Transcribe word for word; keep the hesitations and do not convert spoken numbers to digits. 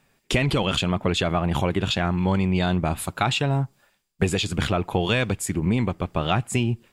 כן, כעורך של מאקו לשעבר, אני יכול להגיד לך שהיה המון עניין בהפקה שלה, בזה שזה בכלל קורה, בצילומים, בפפרצי,